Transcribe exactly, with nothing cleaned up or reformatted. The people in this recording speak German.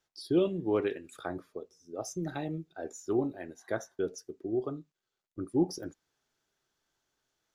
Zürn wurde in Frankfurt-Sossenheim als Sohn eines Gastwirts geboren und wuchs in